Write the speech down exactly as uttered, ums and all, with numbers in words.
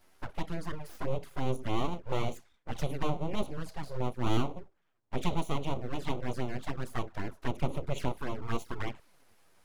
porque eu já não sei o que faz dela, mas eu tinha ouvido algumas músicas do novo álbum, eu tinha gostado de algumas, de algumas eu não tinha gostado tanto, tanto que eu fui puxar foi mais também.